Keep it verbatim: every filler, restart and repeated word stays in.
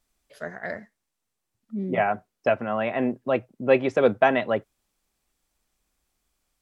for her. Yeah, definitely. And like like you said with Bennett, like